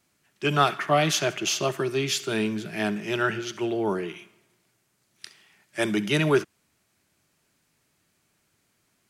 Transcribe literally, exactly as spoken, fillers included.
Did not Christ have to suffer these things and enter his glory? And beginning with